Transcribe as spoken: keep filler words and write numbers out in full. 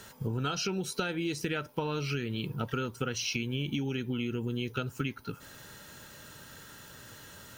В нашем уставе есть ряд положений о предотвращении и урегулировании конфликтов.